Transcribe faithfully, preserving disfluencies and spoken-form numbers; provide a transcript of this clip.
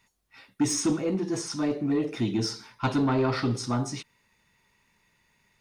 Bis zum Ende des Zweiten Weltkrieges hatte Meyer schon zwanzig